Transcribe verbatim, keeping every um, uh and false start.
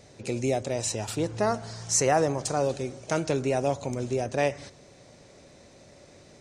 Que el día tres sea fiesta. Se ha demostrado que tanto el día dos como el día tres